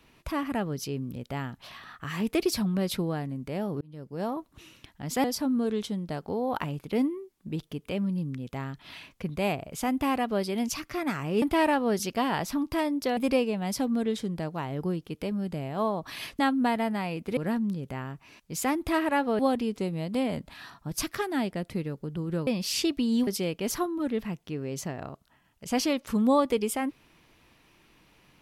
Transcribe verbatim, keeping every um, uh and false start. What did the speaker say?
산타 할아버지입니다. 아이들이 정말 좋아하는데요. 왜냐고요? 산타 선물을 준다고 아이들은 믿기 때문입니다. 근데 산타 할아버지는 착한 아이, 산타 할아버지가 성탄절들에게만 선물을 준다고 알고 있기 때문에요. 남말한 아이들이 뭘 합니다. 산타 할아버지 되면은 착한 아이가 되려고 노력. 십이 호지에게 선물을 받기 위해서요. 사실 부모들이 산